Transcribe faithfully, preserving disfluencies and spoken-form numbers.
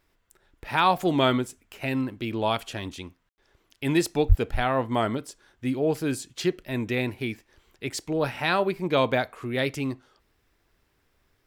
Powerful moments can be life-changing. In this book, The Power of Moments, the authors Chip and Dan Heath explore how we can go about creating